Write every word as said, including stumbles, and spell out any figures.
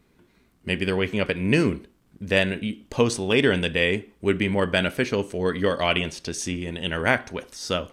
Maybe they're waking up at noon. Then posts later in the day would be more beneficial for your audience to see and interact with. So